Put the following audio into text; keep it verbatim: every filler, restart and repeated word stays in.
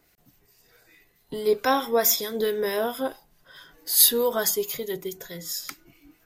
Les paroissiens demeurent sourds à ces cris de détresse.